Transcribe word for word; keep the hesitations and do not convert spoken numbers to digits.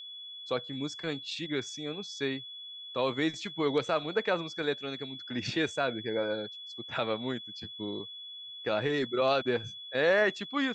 Só que música antiga, assim, eu não sei. Talvez, tipo, eu gostava muito daquelas músicas eletrônicas muito clichê, sabe? Que a galera, tipo, escutava muito, tipo, aquela Hey Brothers. É, tipo isso.